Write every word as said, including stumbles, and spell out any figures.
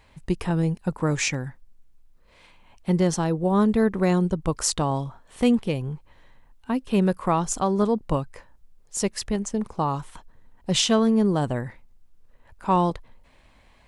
of becoming a grocer. And as I wandered round the bookstall, thinking, I came across a little book, sixpence in cloth, a shilling in leather, called